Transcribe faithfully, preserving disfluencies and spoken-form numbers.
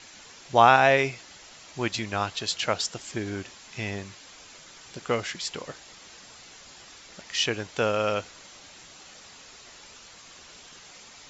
Why would you not just trust the food in the grocery store? Like, shouldn't the